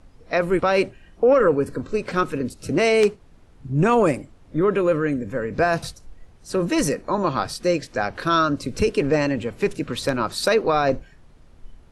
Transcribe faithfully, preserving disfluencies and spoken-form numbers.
every bite. Order with complete confidence today, knowing you're delivering the very best. So visit omaha steaks dot com to take advantage of fifty percent off site-wide